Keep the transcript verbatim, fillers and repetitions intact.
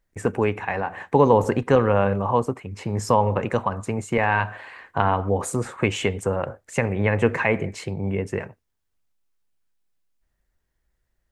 你是不会开啦。不过如果是一个人，然后是挺轻松的一个环境下，啊、我是会选择像你一样就开一点轻音乐这样。